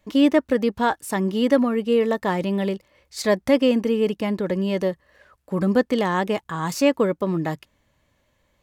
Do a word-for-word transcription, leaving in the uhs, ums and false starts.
സംഗീതപ്രതിഭ സംഗീതമൊഴികെയുള്ള കാര്യങ്ങളിൽ ശ്രദ്ധ കേന്ദ്രീകരിക്കാൻ തുടങ്ങിയത് കുടുംബത്തിലാകെ ആശയക്കുഴപ്പമുണ്ടാക്കി.